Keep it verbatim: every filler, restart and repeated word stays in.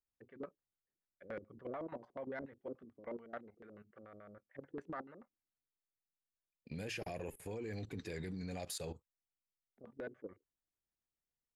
كده. آه، كنت بلعبها مع أصحابي يعني في وقت الفراغ يعني وكده. أنت تحب تسمع عنها؟ ماشي، عرفها لي، ممكن تعجبني نلعب سوا. طب زي الفل.